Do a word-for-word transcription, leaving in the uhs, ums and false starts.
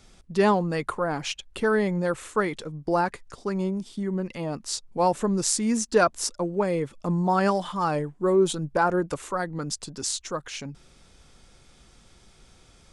Down they crashed, carrying their freight of black, clinging human ants, while from the sea's depths a wave, a mile high, rose and battered the fragments to destruction.